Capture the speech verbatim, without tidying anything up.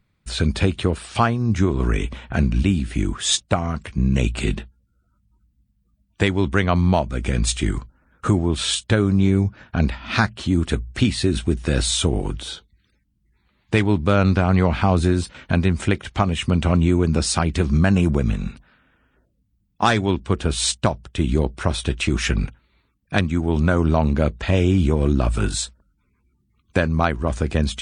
and take your fine jewelry and leave you stark naked. They will bring a mob against you, who will stone you and hack you to pieces with their swords. They will burn down your houses and inflict punishment on you in the sight of many women. I will put a stop to your prostitution, and you will no longer pay your lovers. Then my wrath against